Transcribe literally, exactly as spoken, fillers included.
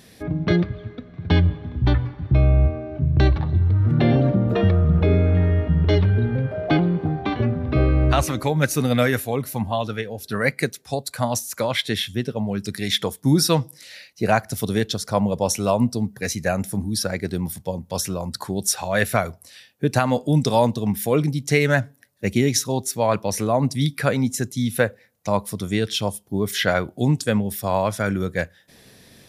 Herzlich willkommen zu einer neuen Folge vom H D W Off the Record Podcast. Zu Gast ist wieder einmal der Christoph Buser, Direktor von der Wirtschaftskammer Basel-Land und Präsident vom Hauseigentümerverband Basel-Land, kurz H E V. Heute haben wir unter anderem folgende Themen: Regierungsratswahl Basel-Land, W I C A-Initiative, Tag von der Wirtschaft, Berufsschau und, wenn wir auf H E V schauen,